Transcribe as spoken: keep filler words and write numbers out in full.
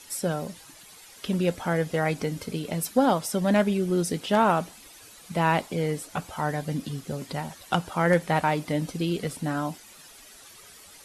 So it can be a part of their identity as well. So whenever you lose a job, that is a part of an ego death. A part of that identity is now